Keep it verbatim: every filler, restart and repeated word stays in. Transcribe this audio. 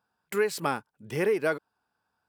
ट्रेसमा धेरै रग